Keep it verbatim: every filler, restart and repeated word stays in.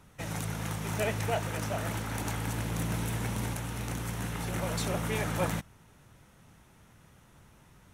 Interessante questa, eh? Sembra verso la fine poi.